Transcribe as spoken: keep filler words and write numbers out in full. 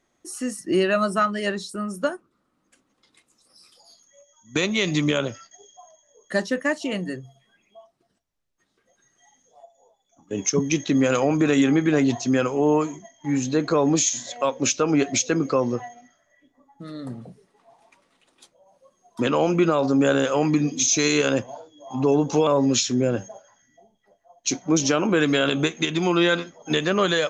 Siz e, Ramazan'da yarıştığınızda? Ben yendim yani. Kaça kaç yendin? Ben çok gittim yani. on bine yirmi bine gittim yani. O yüzde kalmış altmışta mı yetmişte mi kaldı? Hmm. Ben on bin aldım yani. on bin şey yani dolu puan almıştım yani. Çıkmış canım benim yani. Bekledim onu yani. Neden öyle yapmış?